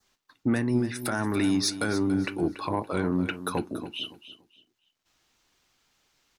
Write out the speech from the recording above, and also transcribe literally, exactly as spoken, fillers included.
Many families owned or part-owned cobbles.